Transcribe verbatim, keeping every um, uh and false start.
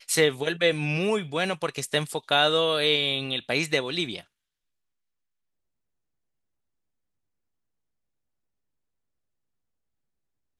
Se vuelve muy bueno porque está enfocado en el país de Bolivia.